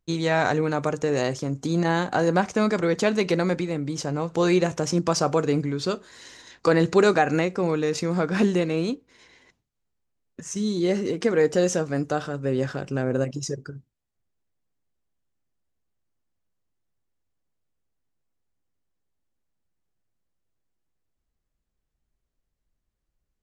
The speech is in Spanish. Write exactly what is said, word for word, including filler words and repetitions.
Bolivia, alguna parte de Argentina. Además, tengo que aprovechar de que no me piden visa, ¿no? Puedo ir hasta sin pasaporte incluso, con el puro carnet, como le decimos acá al D N I. Sí, es- hay que aprovechar esas ventajas de viajar, la verdad, aquí cerca.